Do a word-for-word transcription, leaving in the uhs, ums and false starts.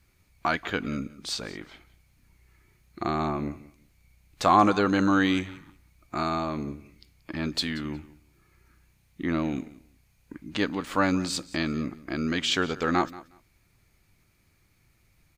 I couldn't save. Um, to honor their memory, um, and to, you know, get with friends and, and make sure that they're not